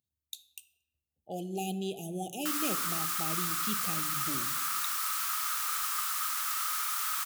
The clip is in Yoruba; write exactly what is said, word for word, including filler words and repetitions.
Ọ̀la ni àwọn I N E C máa parí kíka ìbò.